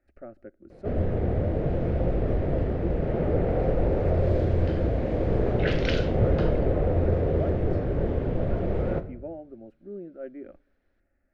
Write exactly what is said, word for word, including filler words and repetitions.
This prospect was so evolved the most brilliant idea.